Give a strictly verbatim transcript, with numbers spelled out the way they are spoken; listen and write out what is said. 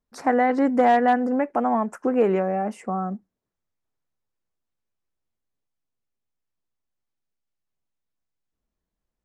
Ülkeleri değerlendirmek bana mantıklı geliyor ya şu an.